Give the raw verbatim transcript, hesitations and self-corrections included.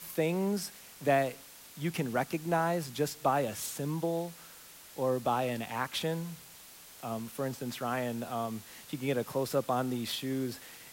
things that you can recognize just by a symbol or by an action. Um, for instance, Ryan, um, if you can get a close-up on these shoes,